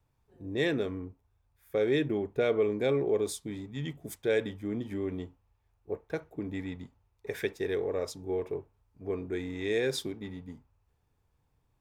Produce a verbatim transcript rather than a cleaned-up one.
nenam fawe dow tabal ngal o raskuji ɗiɗi kuftaɗi joni joni o takkudiriɗi e feccere o ras goto gonɗo yeeso ɗiɗi ɗi.